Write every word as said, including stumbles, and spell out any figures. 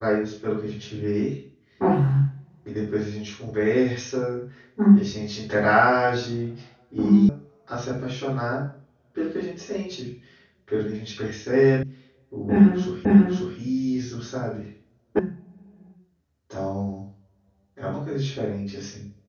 isso pelo que a gente vê, Aham. e depois a gente conversa, e a Hum. gente interage, e Hum. a se apaixonar pelo que a gente sente, pelo que a gente percebe, o, Aham. sorri- o Aham. sorriso, sabe? Então, é uma coisa diferente, assim.